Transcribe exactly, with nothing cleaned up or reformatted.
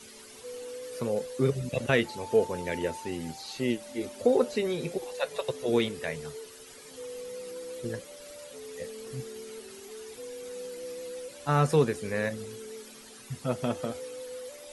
その、うどんが第一の候補になりやすいし、高知に行こうとしたらちょっと遠いみたいな。ああ、そうですね。